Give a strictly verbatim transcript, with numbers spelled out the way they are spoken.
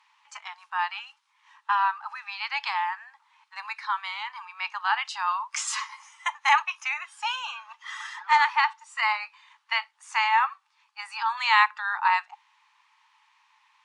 to anybody. Um, we read it again, and then we come in and we make a lot of jokes, and then we do the scene. And I have to say that Sam is the only actor I've